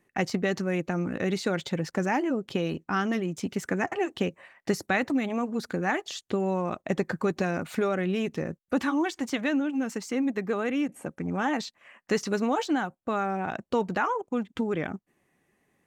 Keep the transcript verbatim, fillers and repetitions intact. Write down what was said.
а тебе твои там ресерчеры сказали окей, а аналитики сказали окей. То есть поэтому я не могу сказать, что это какой-то флёр элиты, потому что тебе нужно со всеми договориться, понимаешь? То есть, возможно, по топ-даун культуре